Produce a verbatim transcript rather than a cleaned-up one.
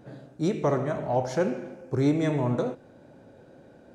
ഈ പറഞ്ഞ option premium ഉണ്ട്.